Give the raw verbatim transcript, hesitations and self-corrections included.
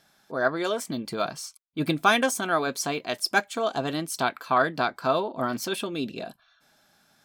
wherever you're listening to us. You can find us on our website at spectral evidence dot card dot co or on social media.